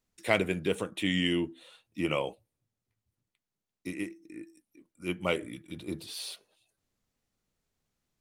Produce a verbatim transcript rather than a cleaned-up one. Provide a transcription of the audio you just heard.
kind of indifferent to you, you know, it, it, it might, it, it's,